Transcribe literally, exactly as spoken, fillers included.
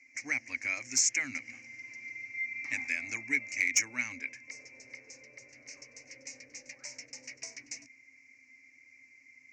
replica of the sternum, and then the rib cage around it.